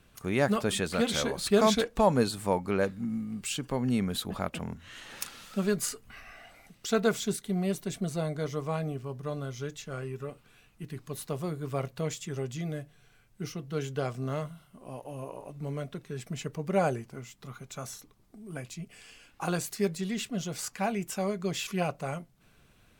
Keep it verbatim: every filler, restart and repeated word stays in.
Jak no, to się pierwszy, zaczęło? Skąd pierwszy... pomysł w ogóle? Przypomnijmy słuchaczom. No więc przede wszystkim my jesteśmy zaangażowani w obronę życia i, ro, i tych podstawowych wartości rodziny już od dość dawna, o, o, od momentu, kiedyśmy się pobrali, to już trochę czas leci, ale stwierdziliśmy, że w skali całego świata